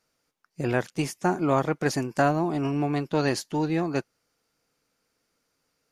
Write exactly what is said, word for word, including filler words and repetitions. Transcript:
El artista lo ha representado en un momento de estudio de